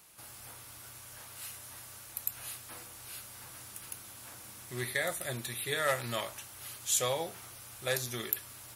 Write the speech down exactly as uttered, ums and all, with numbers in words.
We have and here not, so let's do it.